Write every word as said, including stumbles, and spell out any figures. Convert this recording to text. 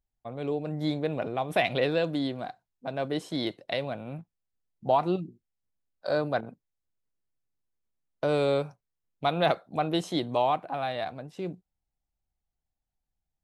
มันไม่รู้มันยิงเป็นเหมือนลำแสงเลเซอร์บีมอ่ะมันเอาไปฉีดไอ้เหมือนบอสเออเหมือนเออมันแบบมันไปฉีดบอสอะไรอ่ะมันชื่อ